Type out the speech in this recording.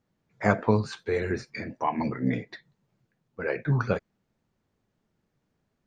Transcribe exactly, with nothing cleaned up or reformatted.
Apples, pears and pomegranate. But I do like